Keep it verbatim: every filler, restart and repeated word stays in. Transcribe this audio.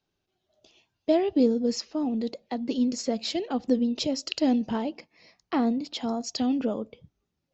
Berryville was founded at the intersection of the Winchester Turnpike and Charlestown Road.